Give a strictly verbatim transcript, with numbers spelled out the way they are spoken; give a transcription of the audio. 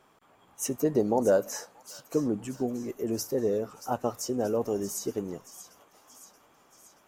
C'étaient des mandates qui, comme le dugong et le stellaire, appartiennent à l'ordre des Cyréniens.